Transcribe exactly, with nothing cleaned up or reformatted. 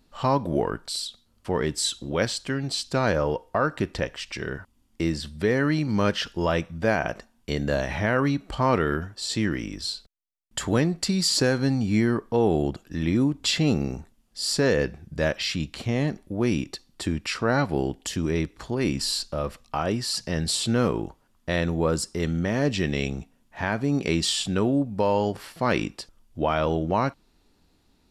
Hogwarts, for its Western-style architecture, is very much like that in the Harry Potter series. twenty-seven-year-old Liu Qing said that she can't wait to travel to a place of ice and snow, and was imagining having a snowball fight while watching.